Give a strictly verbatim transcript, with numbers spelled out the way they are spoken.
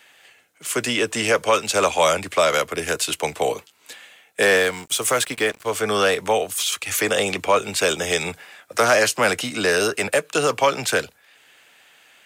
fordi at de her pollental er højere, end de plejer at være på det her tidspunkt på året. Øhm, så først gik jeg ind for at finde ud af, hvor jeg finder egentlig pollentallene henne. Og der har Astma Allergi lavet en app, der hedder Pollental.